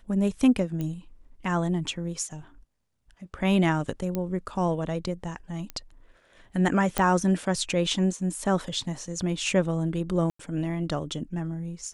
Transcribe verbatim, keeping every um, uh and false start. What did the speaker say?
When they think of me, Alan and Teresa, I pray now that they will recall what I did that night, and that my thousand frustrations and selfishnesses may shrivel and be blown from their indulgent memories.